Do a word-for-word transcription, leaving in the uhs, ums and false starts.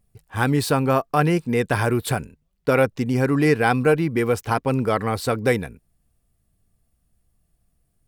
हामीसँग अनेक नेताहरू छन् तर तिनीहरूले राम्ररी व्यवस्थापन गर्न सक्दैनन्।